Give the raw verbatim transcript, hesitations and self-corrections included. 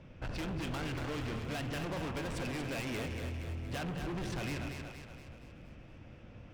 De mal rollo, en plan, ya no va a volver a salir de ahí, ¿eh? Ya no pude salir.